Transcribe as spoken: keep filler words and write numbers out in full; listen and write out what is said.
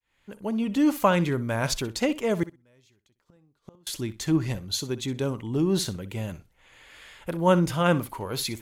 When you do find your master, take every measure to cling closely to him so that you don't lose him again. At one time, of course, you